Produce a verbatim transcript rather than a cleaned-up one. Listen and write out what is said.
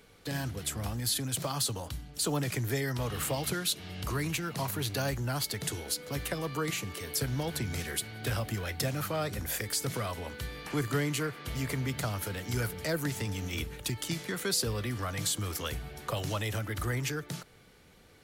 Understand what's wrong as soon as possible. So when a conveyor motor falters, Grainger offers diagnostic tools like calibration kits and multimeters to help you identify and fix the problem. With Grainger, you can be confident you have everything you need to keep your facility running smoothly. Call one eight hundred Grainger